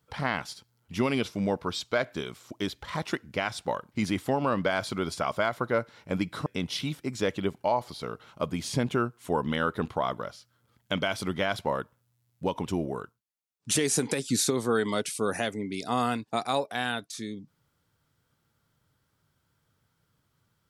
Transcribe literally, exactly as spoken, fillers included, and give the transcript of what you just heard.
past. Joining us for more perspective is Patrick Gaspard. He's a former ambassador to South Africa and the current and chief executive officer of the Center for American Progress. Ambassador Gaspard, welcome to A Word. Jason, thank you so very much for having me on. Uh, I'll add to